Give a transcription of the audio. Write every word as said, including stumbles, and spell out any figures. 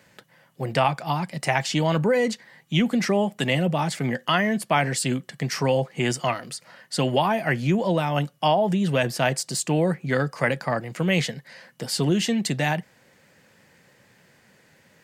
When Doc Ock attacks you on a bridge, you control the nanobots from your Iron Spider suit to control his arms. So why are you allowing all these websites to store your credit card information? The solution to that